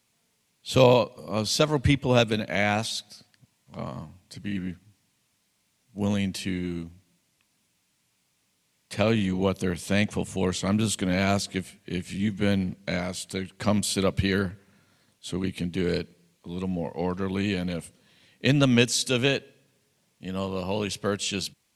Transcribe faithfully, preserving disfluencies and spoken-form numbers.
So uh, several people have been asked uh, to be willing to tell you what they're thankful for. So I'm just going to ask if, if you've been asked to come sit up here so we can do it a little more orderly. And if in the midst of it, you know, the Holy Spirit's just